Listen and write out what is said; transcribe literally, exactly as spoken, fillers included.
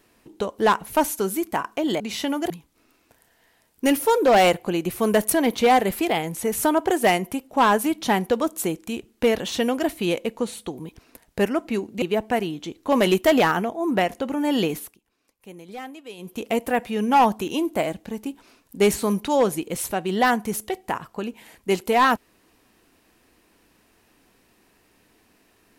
la fastosità e le di scenografia. Nel fondo Ercoli di Fondazione C R Firenze sono presenti quasi cento bozzetti per scenografie e costumi, per lo più di a Parigi, come l'italiano Umberto Brunelleschi, che negli anni venti è tra i più noti interpreti dei sontuosi e sfavillanti spettacoli del teatro